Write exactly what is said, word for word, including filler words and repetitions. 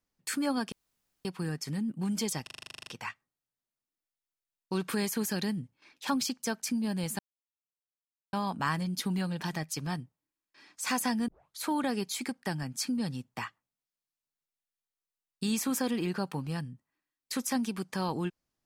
투명하게 보여주는 문제작이다. 울프의 소설은 형식적 측면에서 많은 조명을 받았지만 사상은 소홀하게 취급당한 측면이 있다. 이 소설을 읽어보면 초창기부터